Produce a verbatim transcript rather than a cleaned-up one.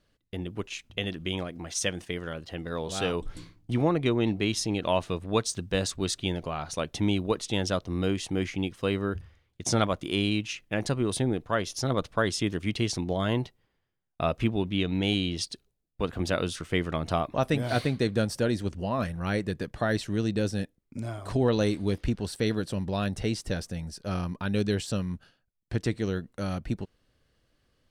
and which ended up being like my seventh favorite out of the ten barrels. Wow. So you want to go in basing it off of what's the best whiskey in the glass. Like, to me, what stands out the most, most unique flavor. It's not about the age. And I tell people, same thing with the price. It's not about the price either. If you taste them blind, uh, people would be amazed what comes out as your favorite on top. Well, I think yeah. I think they've done studies with wine, right? That the price really doesn't no. correlate with people's favorites on blind taste testings. Um, I know there's some particular uh, people